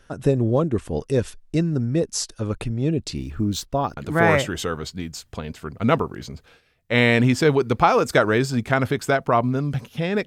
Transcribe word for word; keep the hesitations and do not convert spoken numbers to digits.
Then wonderful if in the midst of a community whose thought... The right. Forestry Service needs planes for a number of reasons. And he said what the pilots got raised, he kind of fixed that problem. Then the mechanic